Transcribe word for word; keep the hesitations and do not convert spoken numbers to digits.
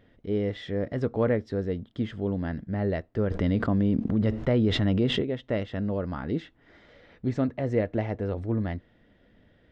és ez a korrekció az egy kis volumen mellett történik, ami ugye teljesen egészséges, teljesen normális, viszont ezért lehet ez a volumen